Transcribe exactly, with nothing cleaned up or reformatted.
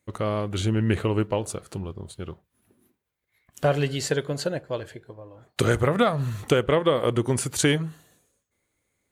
A držím mi Michalovi palce v tomhletom směru. Pár lidí se dokonce nekvalifikovalo. To je pravda, to je pravda. A dokonce tři.